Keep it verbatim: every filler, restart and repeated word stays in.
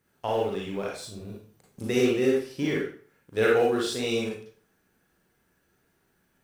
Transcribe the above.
all over the U S. Mm-hmm. They live here. They're overseeing